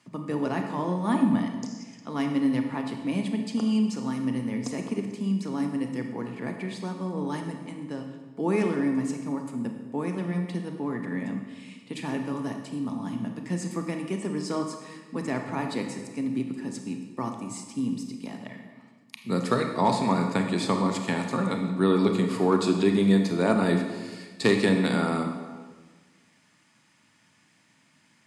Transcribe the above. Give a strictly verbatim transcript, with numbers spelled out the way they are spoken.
build what I call alignment. Alignment in their project management teams, alignment in their executive teams, alignment at their board of directors level, alignment in the boiler room as I can work from the boiler room to the boardroom to try to build that team alignment. Because if we're going to get the results with our projects, it's going to be because we've brought these teams together. That's right. Awesome. I thank you so much, Catherine. I'm really looking forward to digging into that. I've taken... Uh,